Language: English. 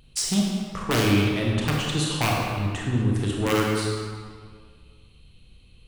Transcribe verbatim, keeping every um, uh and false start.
As he prayed and touched his heart in tune with his words,